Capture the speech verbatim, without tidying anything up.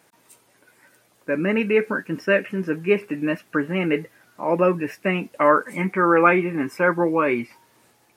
The many different conceptions of giftedness presented, although distinct, are interrelated in several ways.